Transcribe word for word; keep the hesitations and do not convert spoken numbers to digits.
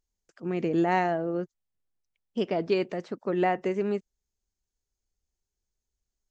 comer helados, que galletas, chocolates y mis